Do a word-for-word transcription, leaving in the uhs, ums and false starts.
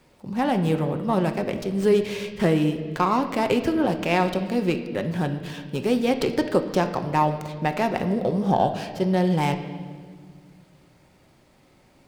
cũng khá là nhiều rồi, đúng không? Là các bạn Gen Z thì có cái ý thức rất là cao trong cái việc định hình những cái giá trị tích cực cho cộng đồng mà các bạn muốn ủng hộ, cho nên là